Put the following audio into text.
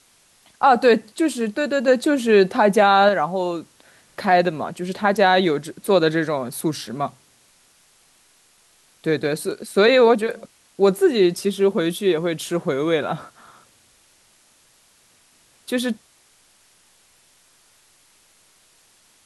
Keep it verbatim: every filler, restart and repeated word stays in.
啊，对，就是对对对，就是他家然后开的嘛，就是他家有这做的这种素食嘛。对对，所所以我觉得我自己其实回去也会吃回味了，就是